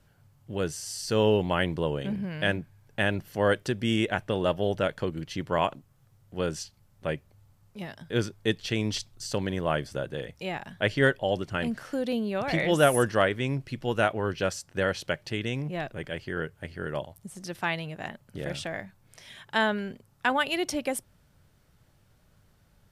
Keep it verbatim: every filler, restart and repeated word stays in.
was so mind-blowing. Mm-hmm. And and for it to be at the level that Koguchi brought was like, yeah, it was it changed so many lives that day. Yeah, I hear it all the time, including yours. People that were driving, people that were just there spectating. Yeah, like I hear it. I hear it all. It's a defining event, yeah, for sure. Um, I want you to take us